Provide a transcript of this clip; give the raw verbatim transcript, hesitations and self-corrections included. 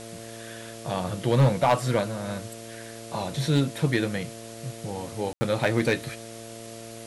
啊，很多那种大自然啊，啊，就是特别的美。我我可能还会再